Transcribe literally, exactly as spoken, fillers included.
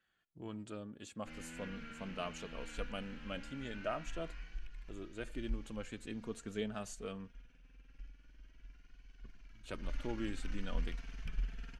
Und ähm, ich mache das von, von Darmstadt aus. Ich habe mein, mein Team hier in Darmstadt. Also Sefki, den du zum Beispiel jetzt eben kurz gesehen hast. Ähm, ich habe noch Tobi, Sedina und Dick.